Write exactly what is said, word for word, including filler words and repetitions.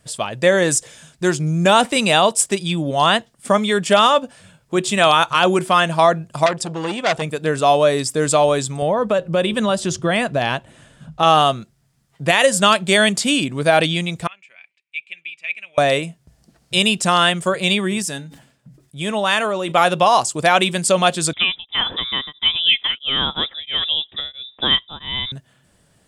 satisfied. There is, there's nothing else that you want from your job, which, you know, I, I would find hard hard to believe. I think that there's always there's always more, but but even let's just grant that. Um, that is not guaranteed without a union contract. It can be taken away anytime for any reason, unilaterally by the boss, without even so much as a